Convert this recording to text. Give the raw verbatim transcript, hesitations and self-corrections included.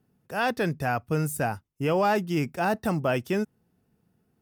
ƙaton tafinsa ya wage ƙaton bakin